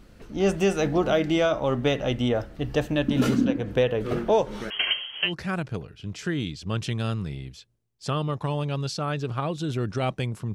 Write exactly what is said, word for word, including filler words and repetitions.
Is this a good idea or bad idea? It definitely looks like a bad idea. Oh! Little caterpillars and trees munching on leaves. Some are crawling on the sides of houses or dropping from